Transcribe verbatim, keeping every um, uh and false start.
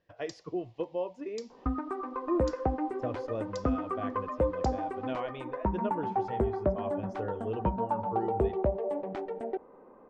high school football team. Tough sledding uh, back in a team like that. But no, I mean, the numbers for Sam Houston's offense, they're a little bit more improved. They